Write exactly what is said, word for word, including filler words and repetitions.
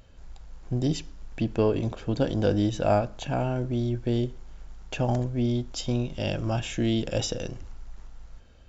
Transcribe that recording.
This People included in The list Are Chai Yee Wei Chong Tze Chien and Masuri S N